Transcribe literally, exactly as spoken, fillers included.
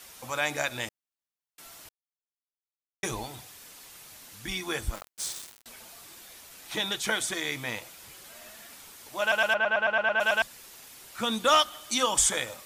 but I ain't got name. He'll be with us. Can the church say amen? Conduct yourself